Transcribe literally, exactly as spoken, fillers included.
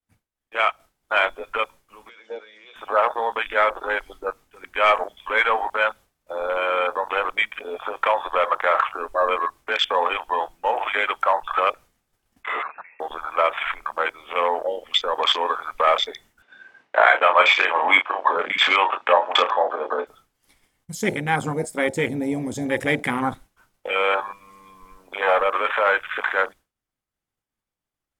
Ja, nou ja, dat, dat probeer ik net in je eerste vraag nog een beetje uit te geven, dat, dat ik daar ontevreden over ben. Uh, want we hebben niet uh, veel kansen bij elkaar gespeeld, maar we hebben best wel heel veel mogelijkheden op kansen gehad. Ons in de laatste vier kilometer zo onvoorstelbaar slordig in de passing. Ja, en dan als je tegen een goede ploeg uh, iets wilt, dan moet dat gewoon veel beter. Zeker na zo'n wedstrijd tegen de jongens in de kleedkamer. Um, ja, na de wedstrijd zeg ik